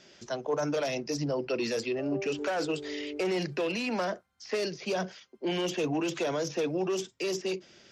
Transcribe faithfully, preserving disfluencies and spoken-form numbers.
Están cobrando a la gente sin autorización en muchos casos. En el Tolima, Celsia, unos seguros que llaman seguros S